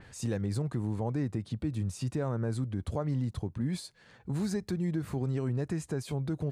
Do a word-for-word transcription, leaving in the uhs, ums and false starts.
Si la maison que vous vendez est équipée d'une citerne à mazout de trois mille litres au plus, vous êtes tenu de fournir une attestation de